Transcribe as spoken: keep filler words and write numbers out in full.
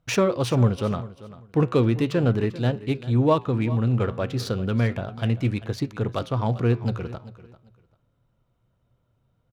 कुशळ असो म्हणचो ना, पूण कवितेच्या नदरेंतल्यान एक युवा कवी म्हणून घडपाची संद मेळटा आनी ती विकसीत करपाचो हांव प्रयत्न करतां.